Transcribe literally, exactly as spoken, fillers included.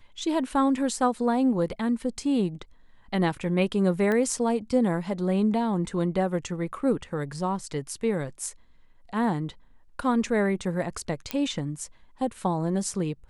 She had found herself languid and fatigued, and after making a very slight dinner had lain down to endeavor to recruit her exhausted spirits, and, contrary to her expectations, had fallen asleep.